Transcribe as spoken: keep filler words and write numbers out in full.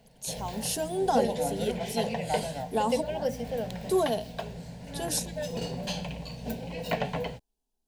强生的隐形眼镜，然后对，就是